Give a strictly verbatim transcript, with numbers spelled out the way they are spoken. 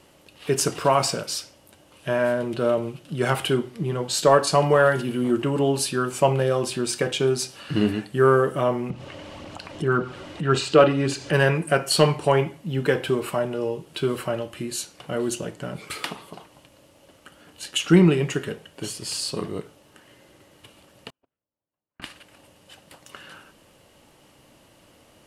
it's a process, and um, you have to, you know, start somewhere. You do your doodles, your thumbnails, your sketches, mm-hmm. your um, your your studies, and then at some point you get to a final to a final piece. I always like that. It's extremely intricate. This is so good.